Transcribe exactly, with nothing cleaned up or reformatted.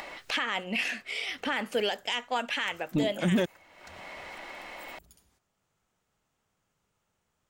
ผ่านผ่านศุลกากรผ่านแบบเดินทาง